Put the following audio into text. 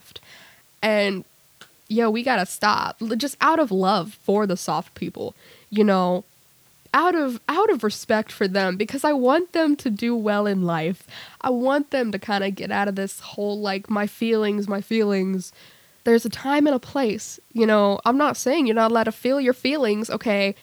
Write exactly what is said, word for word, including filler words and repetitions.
And yo, we gotta stop. Just out of love for the soft people, you know, out of out of respect for them, because I want them to do well in life. I want them to kind of get out of this whole, like, my feelings, my feelings. There's a time and a place, you know. I'm not saying you're not allowed to feel your feelings, okay?